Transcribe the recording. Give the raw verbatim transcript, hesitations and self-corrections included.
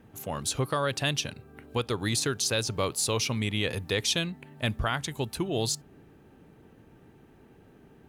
platforms hook our attention, what the research says about social media addiction, and practical tools